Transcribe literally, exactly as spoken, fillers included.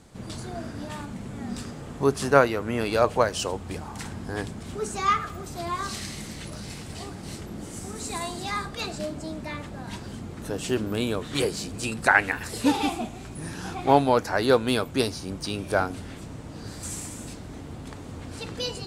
不知道有没有妖怪手表？嗯。我想要，我想要，我我想要变形金刚的。可是没有变形金刚啊！摸摸台又没有变形金刚。